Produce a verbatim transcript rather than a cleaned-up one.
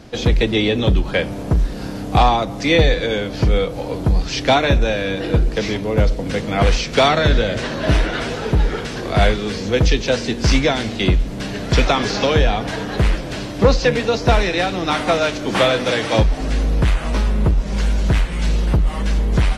Keď je jednoduché. A tie e, v, škaredé, keby boli aspoň pekné, ale škaredé, aj z väčšej časti cigánky, čo tam stoja, proste by dostali riadnu nakladačku Beletrekov.